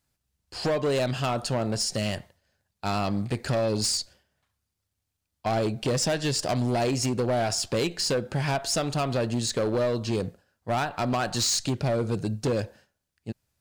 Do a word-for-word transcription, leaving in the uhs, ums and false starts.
probably am hard to understand um, because I guess I just, I'm lazy the way I speak. So perhaps sometimes I just go, well, Jim, right? I might just skip over the duh. You know,